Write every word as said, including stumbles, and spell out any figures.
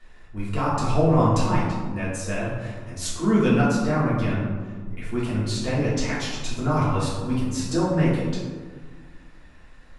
"We've got to hold on tight," Ned said, "and screw the nuts down again. If we can stay attached to the Nautilus, we can still make it."